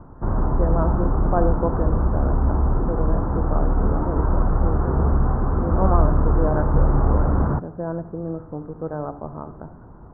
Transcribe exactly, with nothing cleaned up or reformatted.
Siellä on siis paljon kokemusta tällaista hirveästi kaisuja niin omalle kuin vierakielisiä. Ja se ainakin minusta tuntui todella pahalta.